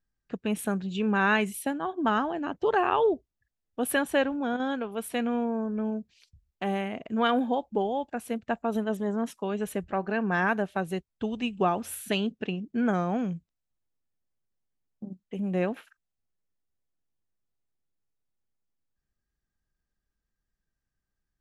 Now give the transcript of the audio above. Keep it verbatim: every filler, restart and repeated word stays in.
Fica pensando demais. Isso é normal, é natural. Você é um ser humano, você não, não, é, não é um robô para sempre estar fazendo as mesmas coisas, ser programada, fazer tudo igual sempre. Não, entendeu?